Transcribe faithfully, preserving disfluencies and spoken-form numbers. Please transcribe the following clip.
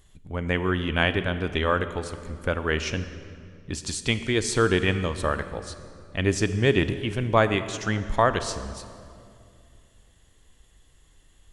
when they were united under the Articles of Confederation, is distinctly asserted in those articles, and is admitted even by the extreme partisans